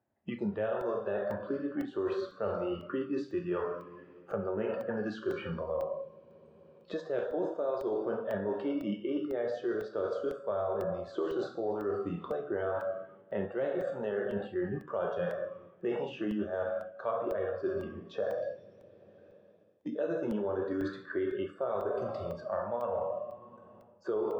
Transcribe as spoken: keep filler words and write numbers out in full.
You can download that completed resource from the previous video from the link in the description below. Just have both files open and locate the A P I service.swift file in the sources folder of the playground and drag it from there into your new project, making sure you have copy items that need to be checked. The other thing you want to do is to create a file that contains our model. So